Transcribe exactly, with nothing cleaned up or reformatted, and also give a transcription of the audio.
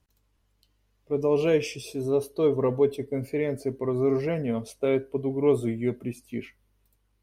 Продолжающийся застой в работе Конференции по разоружению ставит под угрозу ее престиж.